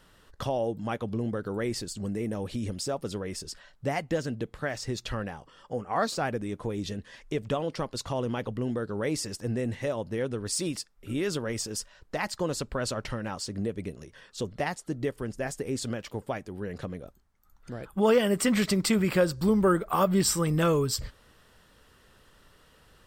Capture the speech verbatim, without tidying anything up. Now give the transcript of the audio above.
call Michael Bloomberg a racist when they know he himself is a racist. That doesn't depress his turnout. On our side of the equation, if Donald Trump is calling Michael Bloomberg a racist and then, hell, there are the receipts, he is a racist, that's going to suppress our turnout significantly. So that's the difference. That's the asymmetrical fight that we're in coming up. Right. Well, yeah, and it's interesting, too, because Bloomberg obviously knows